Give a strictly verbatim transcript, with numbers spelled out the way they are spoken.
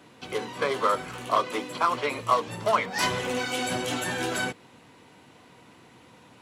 in favor of the counting of points.